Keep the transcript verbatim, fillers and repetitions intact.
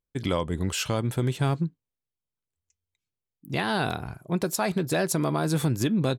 Beglaubigungsschreiben für mich haben? Ja, unterzeichnet seltsamerweise von Simba